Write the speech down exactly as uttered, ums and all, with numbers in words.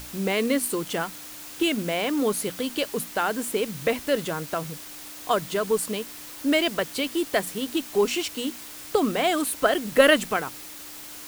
मैंने सोचा कि मैं मौसीकी के उस्ताद से बेहतर जानता हूँ, और जब उसने मेरे बच्चे की तस्हीह की कोशिश की तो मैं उस पर गरज पड़ा।